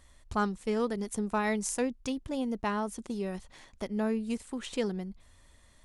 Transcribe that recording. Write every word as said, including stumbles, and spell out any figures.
Plumfield and its environs so deeply in the bowels of the earth that no youthful Shillaman